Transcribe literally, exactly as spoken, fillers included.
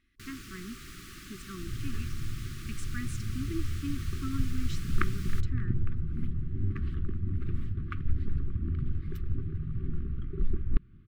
Catherine, his own Kate, expressed even a faint fond wish that they would return.